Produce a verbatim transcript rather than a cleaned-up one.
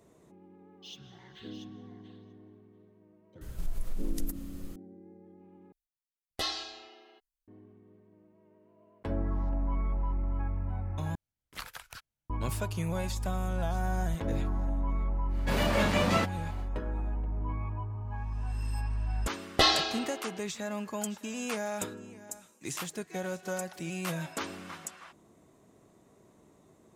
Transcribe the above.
My fucking waist online. A tinta te deixaram com guia. Disseste que era tua tia.